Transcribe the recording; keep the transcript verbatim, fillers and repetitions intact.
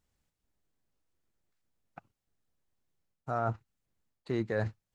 हाँ ठीक है।